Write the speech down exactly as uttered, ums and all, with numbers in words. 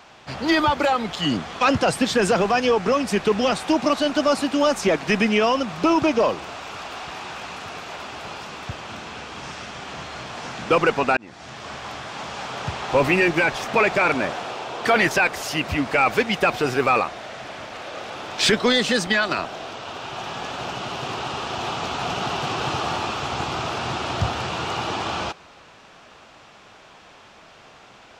Nie ma bramki! Fantastyczne zachowanie obrońcy. To była stuprocentowa sytuacja. Gdyby nie on, byłby gol. Dobre podanie. Powinien grać w pole karne. Koniec akcji. Piłka wybita przez rywala. Szykuje się zmiana.